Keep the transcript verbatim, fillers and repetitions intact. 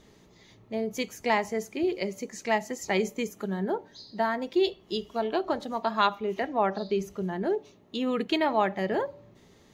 నేను six గ్లాసెస్కి six glasses rice తీసుకున్నాను. దానికి ఈక్వల్గా కొంచెం ఒక హాఫ్ లీటర్ వాటర్ తీసుకున్నాను. ఈ ఉడికిన వాటర్